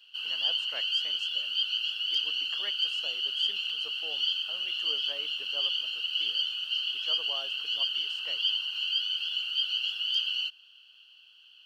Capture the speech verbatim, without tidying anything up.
In an abstract sense, then, it would be correct to say that symptoms are formed only to evade development of fear, which otherwise could not be escaped.